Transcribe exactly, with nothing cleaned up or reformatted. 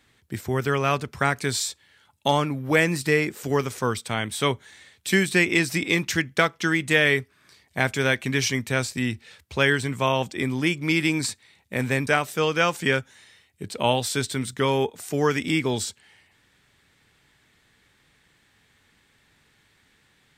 before they're allowed to practice on Wednesday for the first time. So Tuesday is the introductory day. After that conditioning test, the players involved in league meetings, and then South Philadelphia, it's all systems go for the Eagles.